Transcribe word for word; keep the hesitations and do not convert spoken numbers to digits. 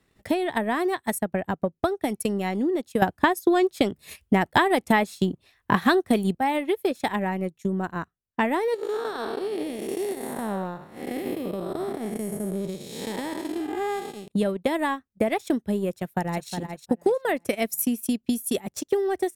kai a ranar Asabar a babban kantin ya nuna cewa kasuwancin na ƙara tashi a hankali bayan rufe shi a ranar Juma'a. A ranar yaudara da rashin fayyace farashi. Hukumar ta F C C P C a cikin wata